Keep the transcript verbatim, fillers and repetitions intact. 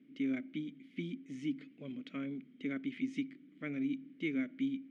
therapy physique. One more time, therapy physique. Finally, therapy